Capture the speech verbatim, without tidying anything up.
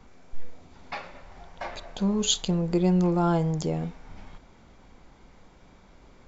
птушкин гренландия